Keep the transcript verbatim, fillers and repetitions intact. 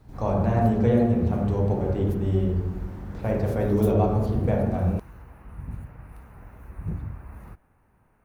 ก่อนหน้านี้ก็ยังเห็นทำตัวปกติดีใครจะไปรู้หรือว่าเขาคิดแบบนั้น